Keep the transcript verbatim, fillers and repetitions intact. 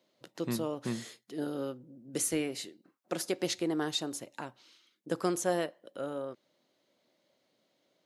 to, co hmm, hmm. by si, prostě pěšky nemá šanci. A dokonce